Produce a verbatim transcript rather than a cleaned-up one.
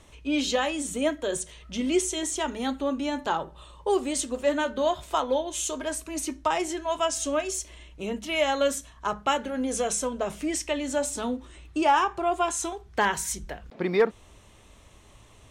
e já isentas de licenciamento ambiental. O vice-governador falou sobre as principais inovações, entre elas a padronização da fiscalização e a aprovação tácita. Primeiro,